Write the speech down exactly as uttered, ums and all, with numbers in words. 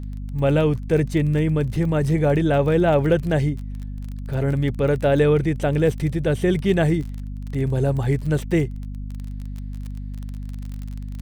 मला उत्तर चेन्नईमध्ये माझी गाडी लावायला आवडत नाही, कारण मी परत आल्यावर ती चांगल्या स्थितीत असेल की नाही ते मला माहीत नसते.